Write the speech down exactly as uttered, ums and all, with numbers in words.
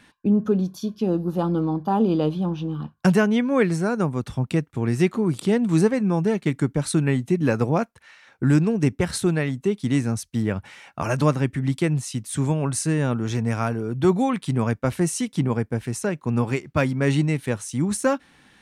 une politique gouvernementale et la vie en général. Un dernier mot, Elsa, dans votre enquête pour les Échos Week-end, vous avez demandé à quelques personnalités de la droite le nom des personnalités qui les inspirent. Alors la droite républicaine cite souvent, on le sait, hein, le général de Gaulle qui n'aurait pas fait ci, qui n'aurait pas fait ça et qu'on n'aurait pas imaginé faire ci ou ça.